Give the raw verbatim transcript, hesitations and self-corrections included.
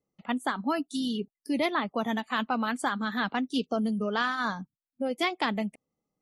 หนึ่งพันสามร้อย กีบคือได้หลายกว่าธนาคารประมาณ สามถึงห้าพัน กีบต่อหนึ่งดอลลาร์โดยแจ้งการดัง